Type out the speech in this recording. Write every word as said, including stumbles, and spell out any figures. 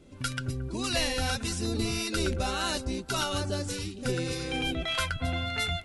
Kulea vizuri ni bahati kwa wazazi.